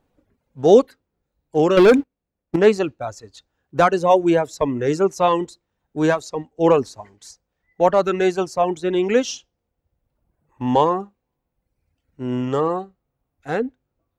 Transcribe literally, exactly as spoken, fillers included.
both oral and nasal passage. That is how we have some nasal sounds, we have some oral sounds. What are the nasal sounds in English? Ma, na and